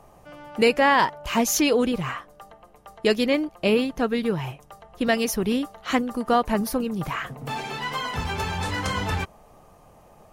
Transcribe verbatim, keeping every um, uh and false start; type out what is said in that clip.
내가 다시 오리라. 여기는 에이더블유알 희망의 소리 한국어 방송입니다.